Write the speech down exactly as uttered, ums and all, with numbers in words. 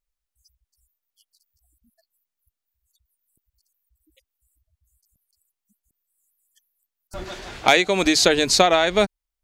Aí, como disse o Sargento Saraiva,